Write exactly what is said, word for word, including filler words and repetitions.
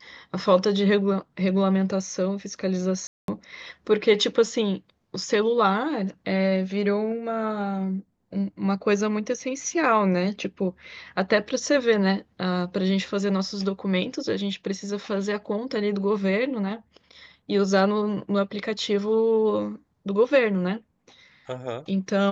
A falta de regula regulamentação, fiscalização, porque, tipo assim, o celular, eh, virou uma um uma coisa muito essencial, né, tipo, até pra você ver, né, ah, pra gente fazer nossos documentos, a gente precisa fazer a conta ali do governo, né, e usar no no aplicativo do governo, né. Aham. Então